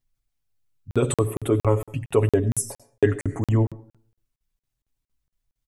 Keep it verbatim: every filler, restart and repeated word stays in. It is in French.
D'autres photographes pictorialistes, tels que Pouillot.